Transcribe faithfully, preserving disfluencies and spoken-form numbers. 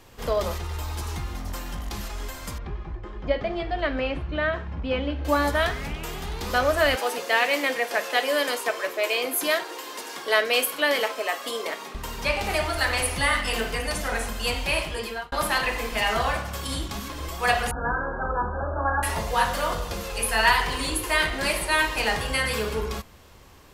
todo. Ya teniendo la mezcla bien licuada, vamos a depositar en el refractario de nuestra preferencia la mezcla de la gelatina. Ya que tenemos la mezcla en lo que es nuestro recipiente, lo llevamos al refrigerador y por aproximadamente unas tres horas o cuatro estará lista nuestra gelatina de yogur.